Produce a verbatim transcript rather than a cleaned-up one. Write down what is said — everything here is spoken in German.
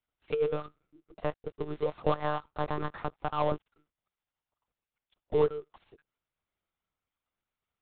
Fehlen, testest du dir vorher bei deiner Katze aus. Und